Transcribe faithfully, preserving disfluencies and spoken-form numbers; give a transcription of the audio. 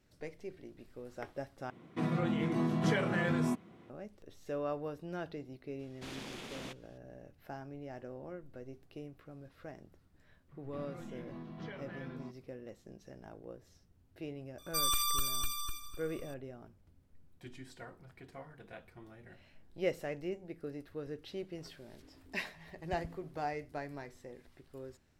respectively, because at that time right? So I was not educated in a musical uh, family at all, but it came from a friend who was uh, having musical lessons, and I was feeling an urge to learn very early on. Did you start with guitar, or did that come later? Yes, I did, because it was a cheap instrument and I could buy it by myself, because